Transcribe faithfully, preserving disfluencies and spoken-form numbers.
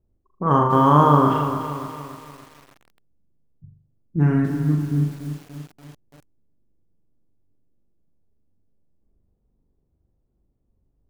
อ๋ออืม